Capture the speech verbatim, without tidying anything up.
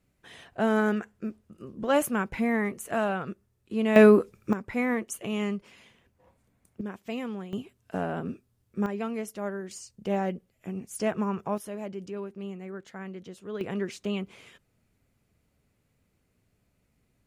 Um, bless my parents, um, you know, my parents and my family, um, my youngest daughter's dad and stepmom also had to deal with me, and they were trying to just really understand